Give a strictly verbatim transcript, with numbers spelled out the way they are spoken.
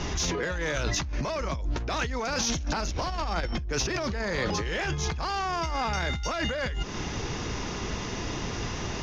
experience. Moto dot U S has live casino games. It's time! Play big!